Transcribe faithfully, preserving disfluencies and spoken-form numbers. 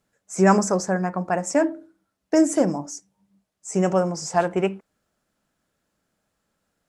Si vamos a usar una comparación, pensemos, si no podemos usar directamente